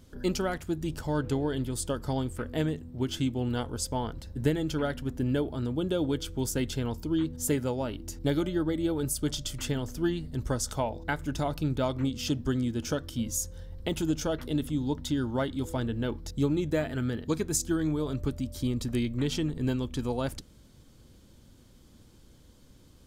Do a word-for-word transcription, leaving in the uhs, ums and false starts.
Interact with the car door and you'll start calling for Emmett, which he will not respond. Then interact with the note on the window, which will say channel three, say the light. Now go to your radio and switch it to channel three and press call. After talking, Dogmeat should bring you the truck keys. Enter the truck, and if you look to your right, you'll find a note. You'll need that in a minute. Look at the steering wheel and put the key into the ignition, and then look to the left